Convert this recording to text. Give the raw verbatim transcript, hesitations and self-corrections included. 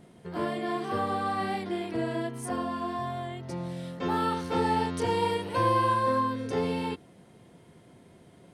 Eine heilige Zeit, machet den Herrn die